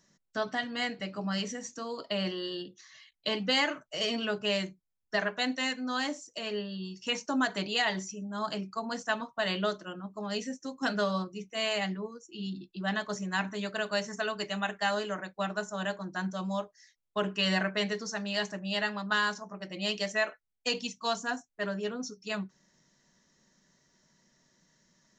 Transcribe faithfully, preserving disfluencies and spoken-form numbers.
Totalmente, como dices tú, el, el ver en lo que de repente no es el gesto material, sino el cómo estamos para el otro, ¿no? Como dices tú, cuando diste a luz y, y van a cocinarte, yo creo que eso es algo que te ha marcado y lo recuerdas ahora con tanto amor, porque de repente tus amigas también eran mamás o porque tenían que hacer X cosas, pero dieron su tiempo.